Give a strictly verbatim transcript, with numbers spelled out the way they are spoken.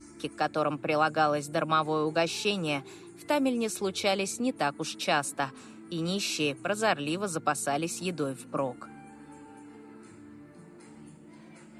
к которым прилагалось дармовое угощение, в Тамельне случались не так уж часто, и нищие прозорливо запасались едой впрок.